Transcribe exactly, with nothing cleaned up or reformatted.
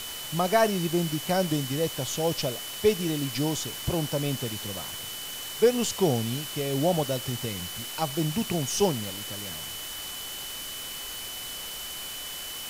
magari rivendicando in diretta social fedi religiose prontamente ritrovate. Berlusconi, che è uomo d'altri tempi, ha venduto un sogno agli italiani.